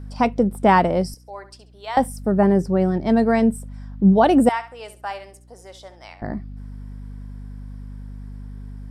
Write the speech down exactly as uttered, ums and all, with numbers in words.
protected status, or T P S, for Venezuelan immigrants. What exactly is Biden's position there?